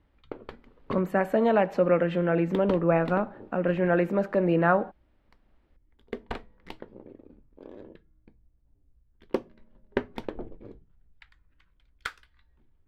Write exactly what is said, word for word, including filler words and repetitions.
Com s'ha assenyalat sobre el regionalisme a Noruega, el regionalisme escandinau